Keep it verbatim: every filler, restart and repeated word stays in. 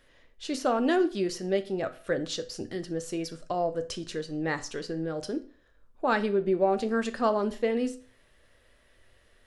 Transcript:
She saw no use in making up friendships and intimacies with all the teachers and masters in Milton. Why he would be wanting her to call on Fanny's